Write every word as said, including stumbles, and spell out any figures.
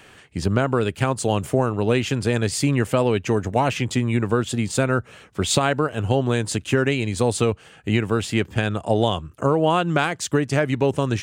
He's a member of the Council on Foreign Relations and a senior fellow at George Washington University Center for Cyber and Homeland Security, and he's also a University of Penn alum. Erwan, Max, great to have you both on the show.